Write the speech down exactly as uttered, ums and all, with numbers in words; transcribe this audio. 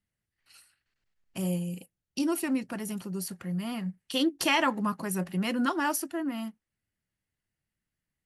É, E no filme, por exemplo, do Superman, quem quer alguma coisa primeiro não é o Superman.